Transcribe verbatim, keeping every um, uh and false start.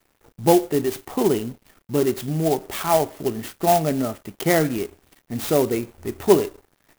boat that is pulling, but it's more powerful and strong enough to carry it. And so they, they pull it.